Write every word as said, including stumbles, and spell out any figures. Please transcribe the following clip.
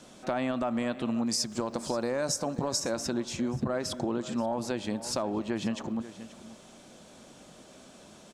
Está em andamento no município de Alta Floresta um processo seletivo para a escolha de novos agentes de saúde e agentes comunitários.